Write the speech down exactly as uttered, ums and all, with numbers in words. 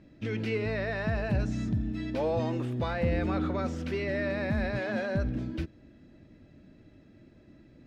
Чудес он в поэмах воспет.